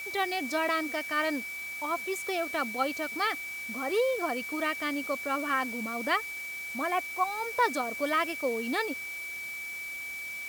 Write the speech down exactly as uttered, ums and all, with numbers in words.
Internet जडानका कारण अफिसको एउटा बैठकमा घरिघरि कुराकानीको प्रवाह गुमाउँदा मलाई कम त झर्को लागेको होइन नि।